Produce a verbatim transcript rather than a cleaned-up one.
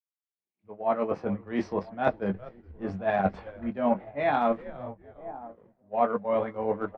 the waterless and greaseless method is that we don't have water boiling over